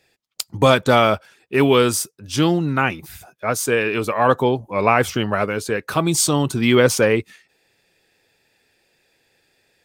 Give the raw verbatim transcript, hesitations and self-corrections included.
But uh, it was June ninth. I said it was an article, a live stream rather. It said coming soon to the U S A.